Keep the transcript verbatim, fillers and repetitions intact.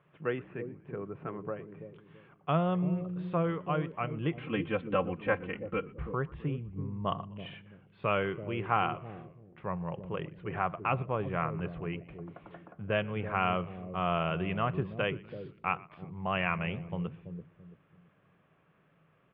racing till the summer break? Um, so I, I'm literally just double checking, but pretty much. So we have, drum roll please, we have Azerbaijan this week, then we have uh, the United States at Miami on the